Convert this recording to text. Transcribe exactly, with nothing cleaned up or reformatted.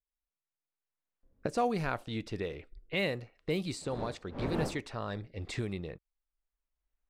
That's all we have for you today, and thank you so much for giving us your time and tuning in.